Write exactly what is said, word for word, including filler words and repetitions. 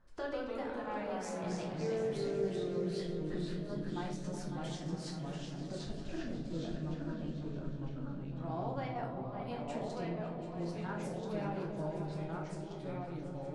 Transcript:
Studying the various essays and meisters meisters for all they are interesting is not valuable, not valuable.